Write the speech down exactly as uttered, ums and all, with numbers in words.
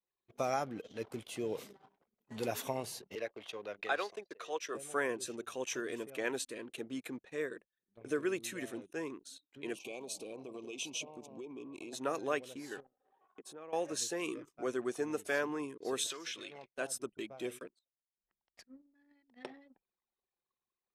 comparable, la culture de la France et la culture d'Afghanistan. I don't think the culture of France and the culture in Afghanistan can be compared. They're really two different things. In Afghanistan, the relationship with women is not like here. It's not all the same, whether within the family or socially. That's the big difference.